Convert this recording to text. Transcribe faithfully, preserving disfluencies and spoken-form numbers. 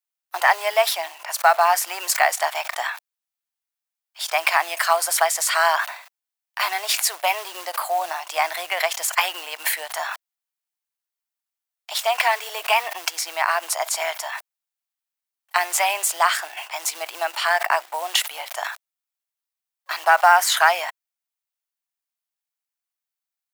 Und an ihr Lächeln, das Barbars Lebensgeist erweckte. Ich denke an ihr krauses weißes Haar, eine nicht zu bändigende Krone, die ein regelrechtes Eigenleben führte. Ich denke an die Legenden, die sie mir abends erzählte. An Zanes Lachen, wenn sie mit ihm im Park Agbon spielte. An Barbars Schreie.